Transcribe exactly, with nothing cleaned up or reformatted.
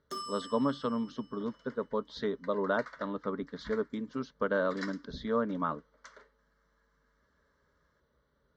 Les gomes són un subproducte que pot ser valorat en la fabricació de pinsos per a alimentació animal.